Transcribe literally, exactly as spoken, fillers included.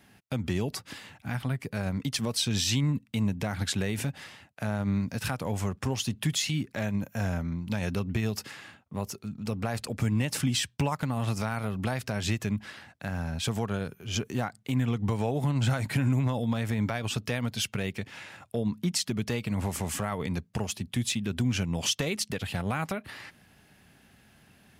een beeld eigenlijk. Um, iets wat ze zien in het dagelijks leven. Um, het gaat over prostitutie en um, nou ja, dat beeld... Wat, dat blijft op hun netvlies plakken als het ware. Dat blijft daar zitten. Uh, ze worden ze, ja, innerlijk bewogen, zou je kunnen noemen, om even in bijbelse termen te spreken. Om iets te betekenen voor, voor vrouwen in de prostitutie. Dat doen ze nog steeds, dertig jaar later.